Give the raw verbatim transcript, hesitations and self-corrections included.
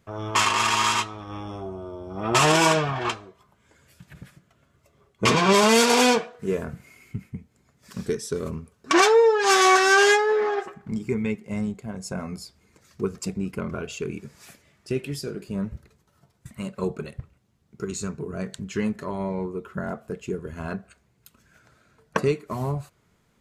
Yeah. Okay, so you can make any kind of sounds with the technique I'm about to show you. Take your soda can and open it. Pretty simple, right? Drink all the crap that you ever had. Take off